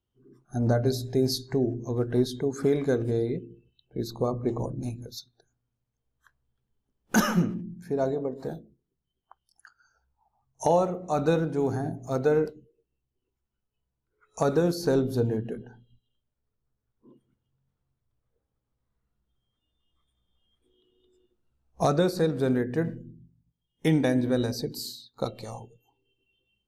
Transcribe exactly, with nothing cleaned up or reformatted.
And that is test to. अगर test to fail कर गया ये तो इसको आप रिकॉर्ड नहीं कर सकते। फिर आगे बढ़ते हैं। और अदर जो हैं other other self generated, other self generated intangible assets का क्या होगा?